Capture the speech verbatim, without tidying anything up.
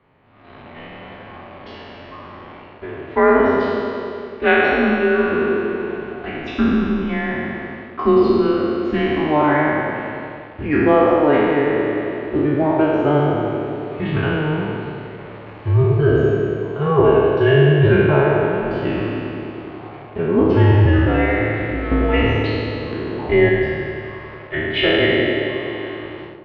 Farthest back to you, like it's from here, close to the Santa wire. You get lots of light here. It'll be warmed by the sun. Here's my other one. And what's this? Oh, I have a diameter fire on it too. I have a little tiny bit of fire, moist, and and cheddar.